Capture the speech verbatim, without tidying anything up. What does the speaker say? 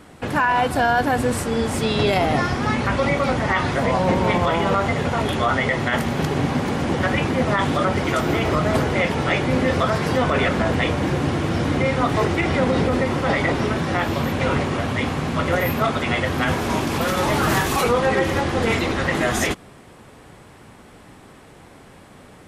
开车，他是司机耶。